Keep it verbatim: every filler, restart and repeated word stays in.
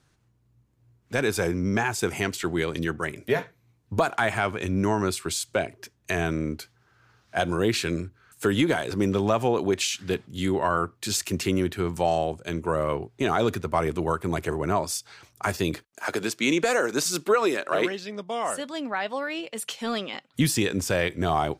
that is a massive hamster wheel in your brain. Yeah. But I have enormous respect and admiration for you guys. I mean, the level at which that you are just continue to evolve and grow. You know, I look at the body of the work and like everyone else, I think, how could this be any better? This is brilliant, right? They're raising the bar. Sibling rivalry is killing it. You see it and say, no, I,